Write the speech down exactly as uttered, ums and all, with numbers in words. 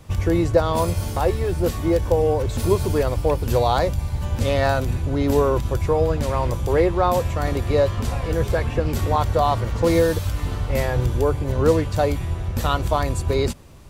trees down. I use this vehicle exclusively on the fourth of July, and we were patrolling around the parade route, trying to get intersections blocked off and cleared, and working really tight confined space.